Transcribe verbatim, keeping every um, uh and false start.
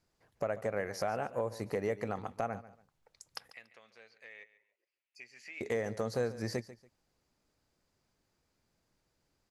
para que regresara o si quería que la mataran. Entonces, eh, sí, sí, sí. Eh, entonces dice